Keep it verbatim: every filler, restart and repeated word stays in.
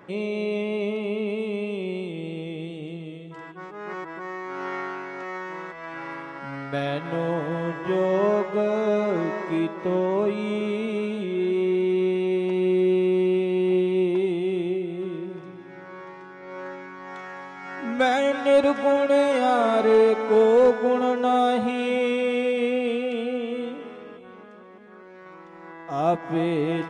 मैनू जोग की तोई मैं निर्गुण यारे को गुण नहीं आपे